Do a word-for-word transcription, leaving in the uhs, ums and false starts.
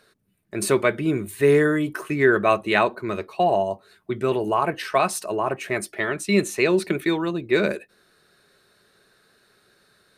And so by being very clear about the outcome of the call, we build a lot of trust, a lot of transparency, and sales can feel really good.